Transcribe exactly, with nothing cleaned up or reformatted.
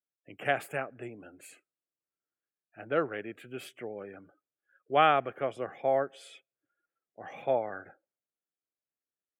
and cast out demons. And they're ready to destroy him. Why? Because their hearts are hard.